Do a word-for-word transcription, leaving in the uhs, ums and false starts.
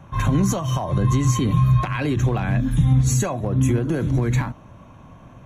成色好的机器打理出来，效果绝对不会差。